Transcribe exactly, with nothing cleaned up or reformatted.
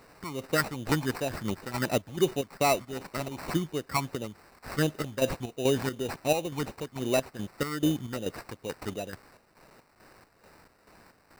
super refreshing ginger sesame salmon, a beautiful trout dish, and a super comforting shrimp and vegetable oyster dish, all of which took me less than thirty minutes to put together.